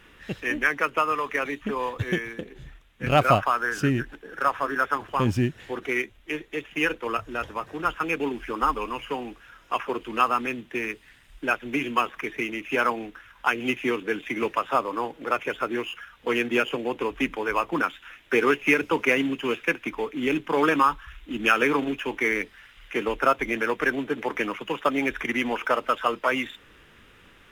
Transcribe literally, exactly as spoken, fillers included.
Eh, me ha encantado lo que ha dicho eh, Rafa, Rafa, de, sí. Rafa Vila San Juan, sí. porque es, es cierto, la, las vacunas han evolucionado, no son afortunadamente las mismas que se iniciaron a inicios del siglo pasado, ¿no? Gracias a Dios, hoy en día son otro tipo de vacunas, pero es cierto que hay mucho escéptico, y el problema, y me alegro mucho que, que lo traten y me lo pregunten, porque nosotros también escribimos cartas al país